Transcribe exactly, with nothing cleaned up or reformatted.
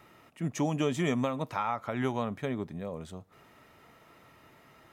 좀 좋은 전시는 웬만한 건 다 가려고 하는 편이거든요. 그래서